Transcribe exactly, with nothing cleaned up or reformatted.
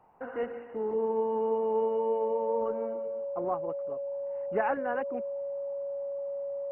تشكرون. الله أكبر. جعلنا لكم